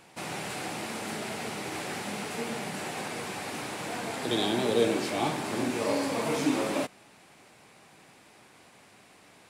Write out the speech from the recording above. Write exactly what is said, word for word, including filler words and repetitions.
ஒரே நிமிஷம்.